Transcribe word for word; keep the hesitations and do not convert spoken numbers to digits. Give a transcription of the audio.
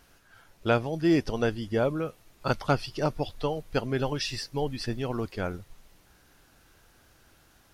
La Vendée étant navigable, un trafic important permet l'enrichissement du seigneur local.